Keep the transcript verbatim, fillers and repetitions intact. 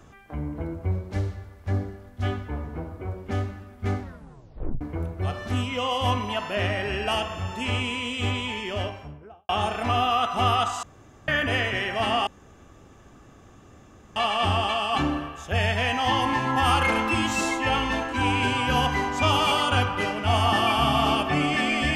Addio mia bella, addio, l'armata se ne va. Se non partissi anch'io sarebbe una